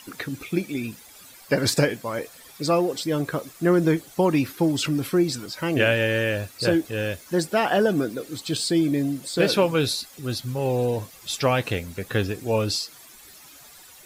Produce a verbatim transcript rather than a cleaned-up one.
completely devastated by it is I watch the uncut, you know, when the body falls from the freezer that's hanging. Yeah, yeah, yeah. yeah so yeah, yeah. there's that element that was just seen in certain... This one was, was more striking because it was